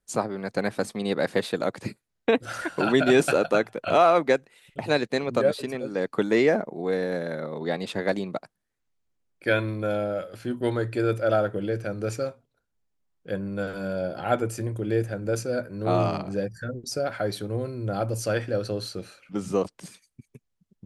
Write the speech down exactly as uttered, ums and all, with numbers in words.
صاحبي بنتنافس مين يبقى فاشل اكتر ومين يسقط اكتر. اه آه، بجد. احنا الاتنين جامد مطنشين فشخ. الكلية و... ويعني شغالين بقى. كان آه، في كوميك كده اتقال على كلية هندسة، إن آه، عدد سنين كلية هندسة نون اه زائد خمسة، حيث نون عدد صحيح لا يساوي الصفر. بالظبط.